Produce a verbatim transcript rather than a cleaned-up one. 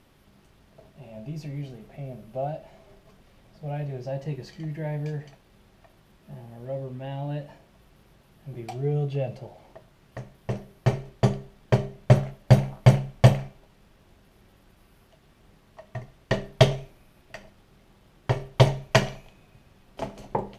And these are usually a pain in the butt. So what I do is I take a screwdriver and a rubber mallet and be real gentle.